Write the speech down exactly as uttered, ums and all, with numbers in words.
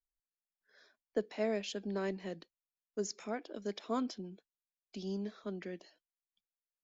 The parish of Ninehead was part of the Taunton Deane Hundred.